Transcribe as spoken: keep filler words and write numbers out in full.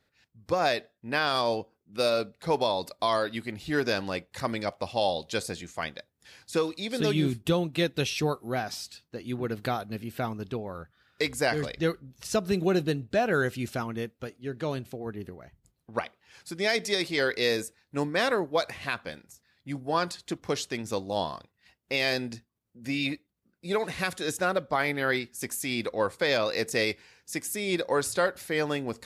But now the kobolds are, you can hear them like coming up the hall just as you find it. So even so though you don't get the short rest that you would have gotten if you found the door. Exactly. There, there, something would have been better if you found it, but you're going forward either way. Right. So the idea here is no matter what happens, you want to push things along. And the you don't have to, it's not a binary succeed or fail. It's a succeed or start failing with